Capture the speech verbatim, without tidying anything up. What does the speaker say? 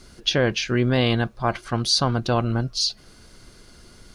The church remain apart from some adornments.